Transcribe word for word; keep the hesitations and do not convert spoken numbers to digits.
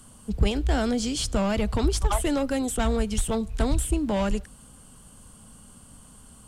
cinquenta anos de história. Como está sendo organizar uma edição tão simbólica?